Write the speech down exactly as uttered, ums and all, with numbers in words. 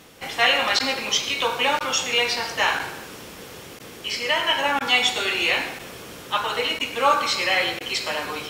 Θα έλεγα μαζί με τη μουσική το πλέον προσφυλές σε αυτά. Η σειρά «Ένα γράμμα μια ιστορία» αποτελεί την πρώτη σειρά ελληνικής παραγωγής